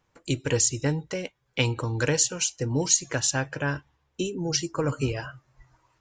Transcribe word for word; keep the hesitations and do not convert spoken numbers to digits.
y presidente en congresos de música sacra y musicología.